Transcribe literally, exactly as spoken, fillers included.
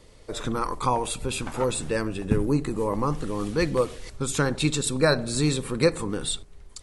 Cannot recall with sufficient force the damage they did a week ago or a month ago in the big book. Let's try and teach us. We got a disease of forgetfulness.